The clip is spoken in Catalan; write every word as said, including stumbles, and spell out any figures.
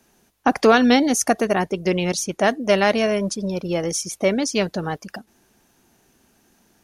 Actualment és catedràtic d'universitat de l'àrea d'Enginyeria de Sistemes i Automàtica.